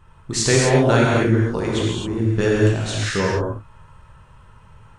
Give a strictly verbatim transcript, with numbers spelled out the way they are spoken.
We stayed all night at your place with me and Ben and Castor Shore.